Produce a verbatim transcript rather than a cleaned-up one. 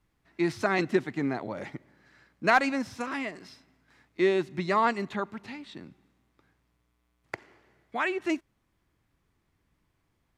is scientific in that way. Not even science is beyond interpretation. Why do you think